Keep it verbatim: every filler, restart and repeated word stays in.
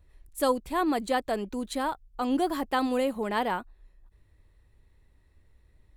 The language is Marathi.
चौथ्या मज्जातंतूच्या अंगघातामुळे होणारा